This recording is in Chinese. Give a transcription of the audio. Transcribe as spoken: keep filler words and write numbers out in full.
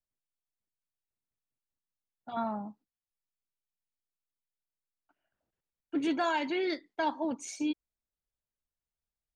嗯，不知道哎，就是到后期，